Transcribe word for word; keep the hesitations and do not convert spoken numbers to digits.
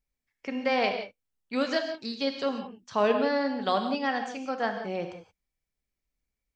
근데 요즘 이게 좀 젊은 러닝하는 친구들한테